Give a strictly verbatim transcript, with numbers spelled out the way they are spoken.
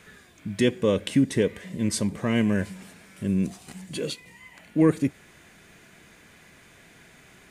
dip a Q-tip in some primer and just work the